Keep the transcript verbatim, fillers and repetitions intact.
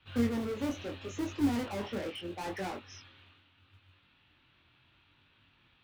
proven resistant to systematic alteration by drugs.